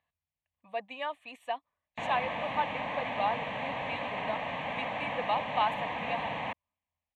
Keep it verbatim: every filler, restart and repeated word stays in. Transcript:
ਵਧੀਆਂ ਫੀਸਾਂ ਸ਼ਾਇਦ ਤੁਹਾਡੇ ਪਰਿਵਾਰ ਉੱਤੇ ਦਿਲ ਦਾ ਵਿੱਤੀ ਦਬਾਅ ਪਾ ਸਕਦੀਆਂ ਹਨ।